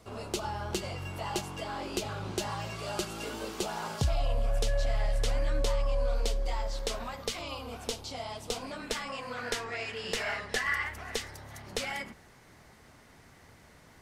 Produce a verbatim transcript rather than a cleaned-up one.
Do it wild, live fast, die young, bad girls do it wild. Chain hits my chest when I'm banging on the dashboard. My chain hits my chest when I'm banging on the radio. Get back, get